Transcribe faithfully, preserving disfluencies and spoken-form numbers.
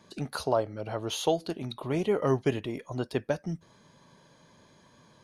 in climate have resulted in greater aridity on the Tibetan